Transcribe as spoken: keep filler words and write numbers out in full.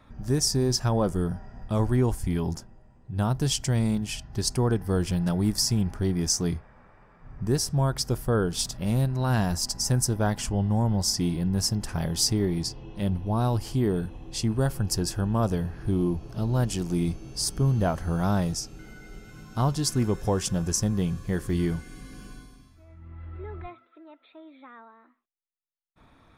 This is, however, a real field, not the strange, distorted version that we've seen previously. This marks the first and last sense of actual normalcy in this entire series, and while here, she references her mother who, allegedly, spooned out her eyes. I'll just leave a portion of this ending here for you.